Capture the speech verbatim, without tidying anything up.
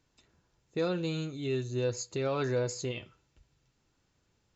Fielding is still the same.